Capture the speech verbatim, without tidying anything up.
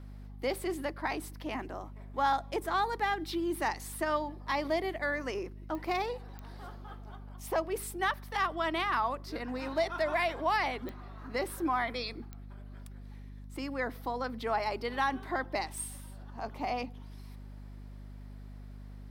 This is the Christ candle. Well, it's all about Jesus, so I lit it early, okay? So we snuffed that one out, and we lit the right one this morning. See, we're full of joy. I did it on purpose, okay?